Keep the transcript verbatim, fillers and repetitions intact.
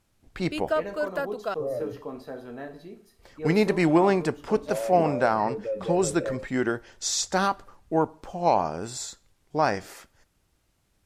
people. We need to be willing to put the phone down, close the computer, stop or pause life